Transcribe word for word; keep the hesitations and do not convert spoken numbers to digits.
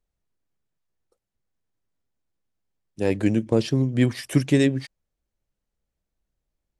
Yani günlük maaşının bir buçuk Türkiye'de bir buçuk.